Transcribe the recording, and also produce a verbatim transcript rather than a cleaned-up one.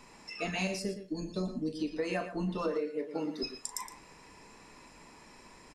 n s punto wikipedia punto org.